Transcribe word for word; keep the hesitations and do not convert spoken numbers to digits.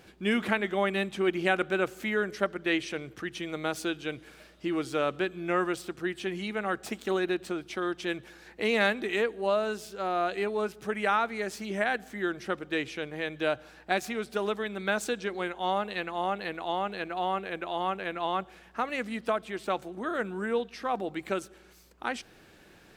knew kind of going into it, he had a bit of fear and trepidation preaching the message, and he was a bit nervous to preach it. He even articulated to the church, and and it was uh, it was pretty obvious he had fear and trepidation. And uh, as he was delivering the message, it went on and on and on and on and on and on. How many of you thought to yourself, well, we're in real trouble because I sh-